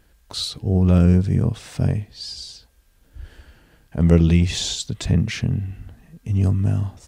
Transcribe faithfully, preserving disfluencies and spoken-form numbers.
all over your face and release the tension in your mouth.